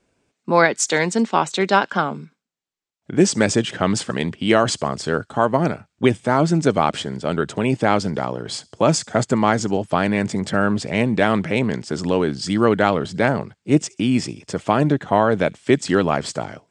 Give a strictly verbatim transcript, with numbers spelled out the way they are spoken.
More at stearns and foster dot com. This message comes from N P R sponsor Carvana. With thousands of options under twenty thousand dollars, plus customizable financing terms and down payments as low as zero dollars down, it's easy to find a car that fits your lifestyle.